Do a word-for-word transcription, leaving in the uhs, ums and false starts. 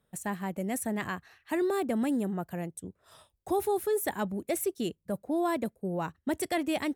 fasaha da na sana'a har ma da manyan makarantu. Kofofinsu a buɗe suke ga kowa da kowa, matuƙar dai an